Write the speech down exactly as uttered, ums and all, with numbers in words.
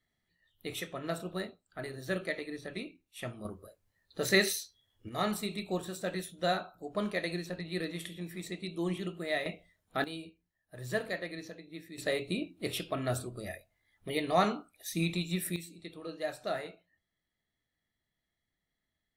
एकशे पन्नास रुपये आणि रिझर्व्ह कॅटेगरीसाठी शंभर रुपये. तसेच नॉन सीटी कोर्सेससाठी सुद्धा ओपन कॅटेगरीसाठी जी रजिस्ट्रेशन फीस आहे ती दोनशे रुपये आहे आणि रिझर्व्ह कॅटेगरीसाठी जी फीस आहे ती एकशे पन्नास रुपये आहे. म्हणजे नॉन सीईटीची फीस इथे थोडं जास्त आहे.